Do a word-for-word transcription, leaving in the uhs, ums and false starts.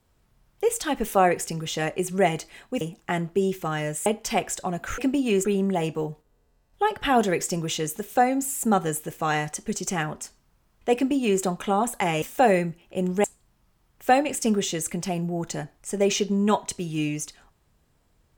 This type of fire extinguisher is red with A and B fires. Red text on a can be used cream label. Like powder extinguishers, the foam smothers the fire to put it out. They can be used on Class A foam in red. Foam extinguishers contain water, so they should not be used